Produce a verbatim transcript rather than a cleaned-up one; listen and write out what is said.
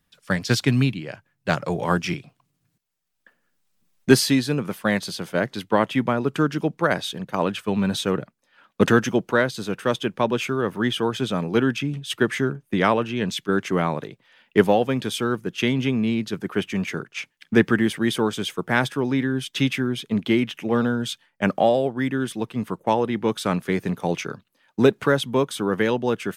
franciscan media dot org. This season of The Francis Effect is brought to you by Liturgical Press in Collegeville, Minnesota. Liturgical Press is a trusted publisher of resources on liturgy, scripture, theology, and spirituality, evolving to serve the changing needs of the Christian Church. They produce resources for pastoral leaders, teachers, engaged learners, and all readers looking for quality books on faith and culture. Lit Press books are available at your